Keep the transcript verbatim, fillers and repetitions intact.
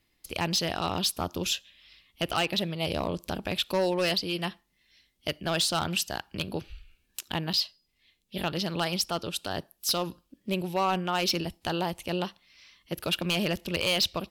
N C A-status, että aikaisemmin ei ole ollut tarpeeksi kouluja siinä, että ne olisi saanut sitä niin kuin N S-virallisen lain statusta, että se on niin kuin vaan naisille tällä hetkellä, että koska miehille tuli e-sport